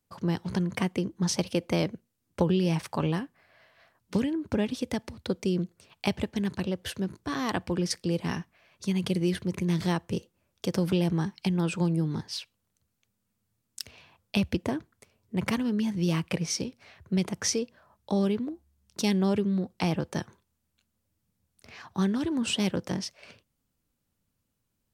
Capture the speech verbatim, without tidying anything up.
έχουμε όταν κάτι μας έρχεται πολύ εύκολα, μπορεί να προέρχεται από το ότι έπρεπε να παλέψουμε πάρα πολύ σκληρά για να κερδίσουμε την αγάπη και το βλέμμα ενός γονιού μας. Έπειτα, να κάνουμε μια διάκριση μεταξύ ώριμου και ανώριμου έρωτα. Ο ανώριμος έρωτας